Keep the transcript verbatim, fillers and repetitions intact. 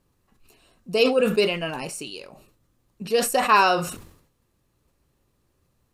they would have been in an I C U just to have